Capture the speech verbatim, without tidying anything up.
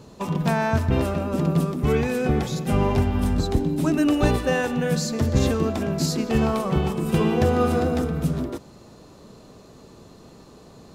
Path of river stones, women with their nursing children seated on the floor.